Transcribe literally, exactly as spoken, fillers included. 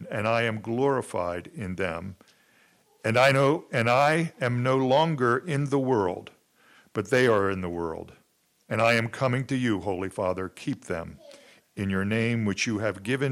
and I am glorified in them. And I know, and I am no longer in the world, but they are in the world. And I am coming to you, Holy Father. Keep them in your name, which you have given